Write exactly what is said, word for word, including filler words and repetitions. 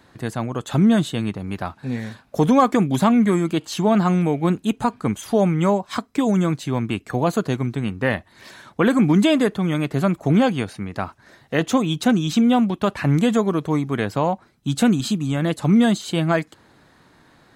대상으로 전면 시행이 됩니다. 네. 고등학교 무상교육의 지원 항목은 입학금, 수업료, 학교 운영 지원비, 교과서 대금 등인데 원래 그 문재인 대통령의 대선 공약이었습니다. 애초 이천이십 년부터 단계적으로 도입을 해서 이천이십이 년에 전면 시행할